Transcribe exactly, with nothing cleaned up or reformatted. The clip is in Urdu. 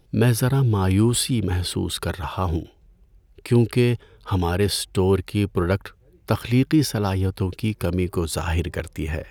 میں ذرا مایوسی محسوس کر رہا ہوں کیونکہ ہمارے اسٹور کی پروڈکٹ تخلیقی صلاحیتوں کی کمی کو ظاہر کرتی ہے۔